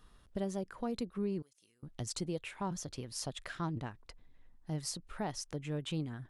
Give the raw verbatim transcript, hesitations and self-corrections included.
But as I quite agree with you as to the atrocity of such conduct, I have suppressed the Georgina